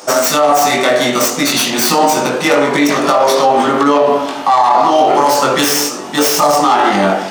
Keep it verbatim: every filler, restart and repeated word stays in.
Ассоциации какие-то с тысячами солнц, это первый признак того, что он влюблен, а, ну, просто без, без сознания.